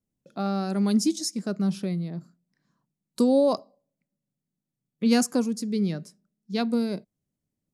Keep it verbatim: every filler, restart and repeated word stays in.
о романтических отношениях, то я скажу тебе нет. Я бы